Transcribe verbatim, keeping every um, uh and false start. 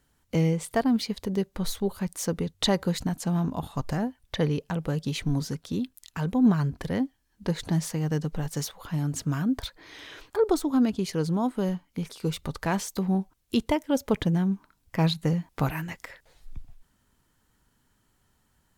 Staram się wtedy posłuchać sobie czegoś, na co mam ochotę, czyli albo jakiejś muzyki, albo mantry. Dość często jadę do pracy słuchając mantr, albo słucham jakiejś rozmowy, jakiegoś podcastu i tak rozpoczynam każdy poranek.